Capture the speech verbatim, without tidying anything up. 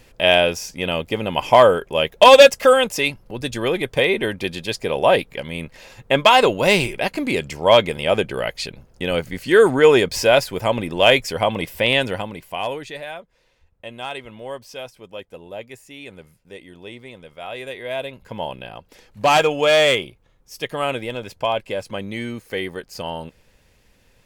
as, you know, giving them a heart, like, oh, that's currency. Well, did you really get paid, or did you just get a like? I mean, and by the way, that can be a drug in the other direction. You know, if, if you're really obsessed with how many likes or how many fans or how many followers you have, and not even more obsessed with, like, the legacy and the that you're leaving and the value that you're adding, come on now. By the way, stick around to the end of this podcast, my new favorite song.